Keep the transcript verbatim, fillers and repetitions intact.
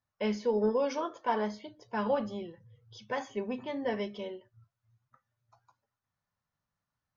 Elles seront rejointes par la suite par Odile, qui passe les week-ends avec elles.